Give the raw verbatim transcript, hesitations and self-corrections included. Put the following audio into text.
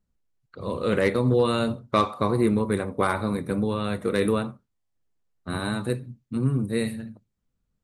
Có- ở đấy có mua, có có cái gì mua về làm quà không thì tớ mua chỗ đấy luôn. À thế, ừ, thế